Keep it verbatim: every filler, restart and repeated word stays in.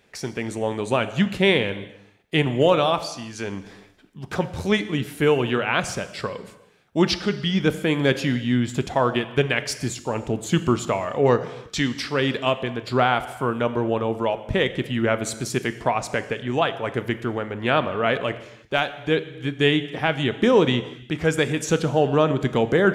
and things along those lines. You can, in one off season, completely fill your asset trove, which could be the thing that you use to target the next disgruntled superstar, or to trade up in the draft for a number one overall pick if you have a specific prospect that you like, like a Victor Wembanyama, right? Like that, they have the ability, because they hit such a home run with the Gobert